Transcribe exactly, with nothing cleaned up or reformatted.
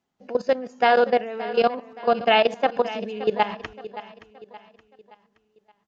se puso en estado de rebelión contra esta posibilidad.